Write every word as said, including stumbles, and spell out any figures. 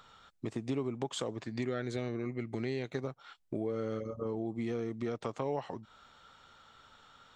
بتديله بالبوكس او بتديله يعني زي ما بنقول بالبنيه كده، و- وبيتطوح